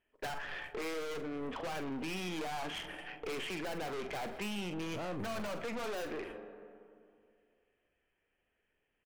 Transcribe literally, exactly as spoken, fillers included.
Eh, Juan Díaz, eh, Silvana Beccatini. Ah, no, no, tengo la...